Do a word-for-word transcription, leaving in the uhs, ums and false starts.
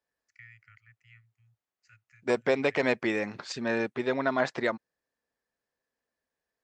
Es que dedicarle tiempo, o sea, te Depende qué me piden. Si me piden una maestría